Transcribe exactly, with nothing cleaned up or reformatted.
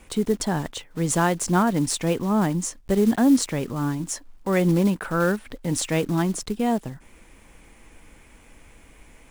to the touch resides not in straight lines, but in unstraight lines, or in many curved and straight lines together.